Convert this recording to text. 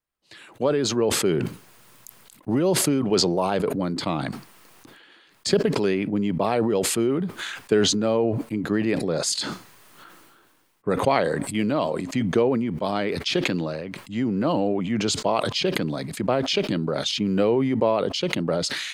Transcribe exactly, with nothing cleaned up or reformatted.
What is real food? Real food was alive at one time. Typically, when you buy real food, there's no ingredient list required. You know, if you go and you buy a chicken leg, you know you just bought a chicken leg. If you buy a chicken breast, you know you bought a chicken breast.